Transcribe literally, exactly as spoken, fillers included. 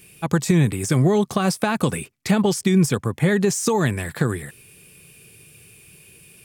opportunities, and world-class faculty, Temple students are prepared to soar in their career.